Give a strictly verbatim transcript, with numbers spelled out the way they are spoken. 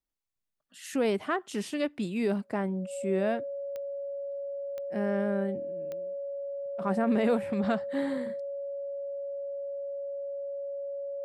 水它只是个比喻，感觉嗯、呃，好像没有什么